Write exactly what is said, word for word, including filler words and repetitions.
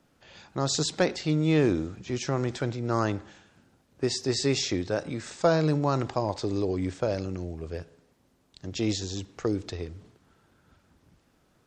And I suspect he knew, Deuteronomy twenty-nine, this, this issue, that you fail in one part of the law, you fail in all of it. And Jesus has proved to him.